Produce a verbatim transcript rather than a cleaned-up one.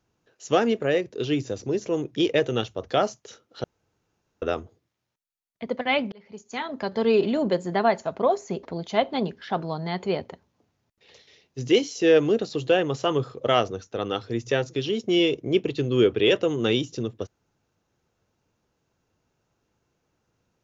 С вами проект «Жизнь со смыслом», и это наш подкаст «Хадам». Это проект для христиан, которые любят задавать вопросы и получать на них шаблонные ответы. Здесь мы рассуждаем о самых разных сторонах христианской жизни, не претендуя при этом на истину в последнем.